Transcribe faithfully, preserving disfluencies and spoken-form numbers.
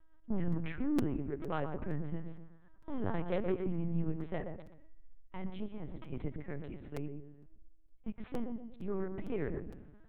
"No, truly," replied the princess. "I like everything in you except—" and she hesitated courteously, "except your appearance."